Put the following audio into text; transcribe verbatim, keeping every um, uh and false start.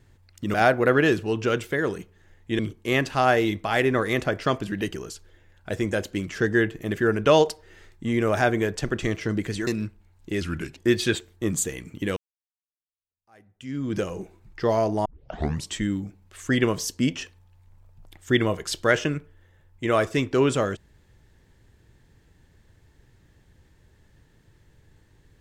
You know, bad, whatever it is, we'll judge fairly. You know, anti-Biden or anti-Trump is ridiculous. I think that's being triggered. And if you're an adult, you know, having a temper tantrum because you're in is ridiculous. It's just insane. You know, I do, though, draw a line to freedom of speech, freedom of expression. You know, I think those are